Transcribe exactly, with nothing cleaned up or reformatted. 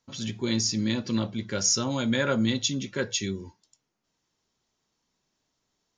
campos de conhecimento na aplicação é meramente indicativo.